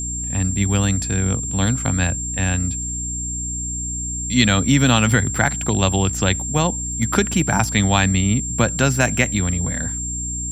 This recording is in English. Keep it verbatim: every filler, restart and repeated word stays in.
and be willing to learn from it. And, you know, even on a very practical level, it's like, well, you could keep asking why me, but does that get you anywhere?